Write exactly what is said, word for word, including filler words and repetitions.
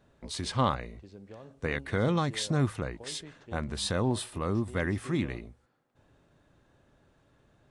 is high. They occur like snowflakes, and the cells flow very freely.